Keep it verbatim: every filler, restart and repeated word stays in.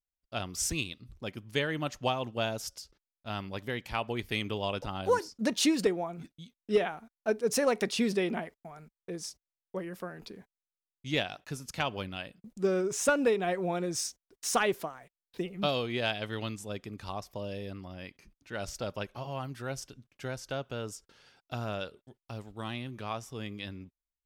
um, scene. Like very much Wild West, um, like very cowboy themed a lot of times. What? The Tuesday one. Yeah. I'd say like the Tuesday night one is what you're referring to. Yeah, because it's cowboy night. The Sunday night one is sci-fi themed. Oh yeah, everyone's like in cosplay and like dressed up. Like, oh, I'm dressed dressed up as uh, uh Ryan Gosling and